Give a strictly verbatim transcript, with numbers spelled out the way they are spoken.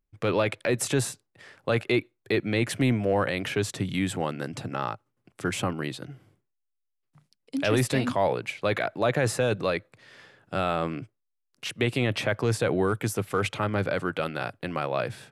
But like, it's just like it, it makes me more anxious to use one than to not for some reason. At least in college. Like, like I said, like, um, making a checklist at work is the first time I've ever done that in my life.